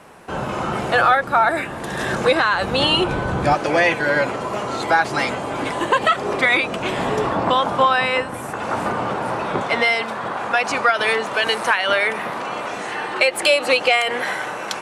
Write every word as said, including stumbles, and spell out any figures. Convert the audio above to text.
In our car, we have me. Got the way for fast lane. Drake, both boys, and then my two brothers, Ben and Tyler. It's Gabe's weekend.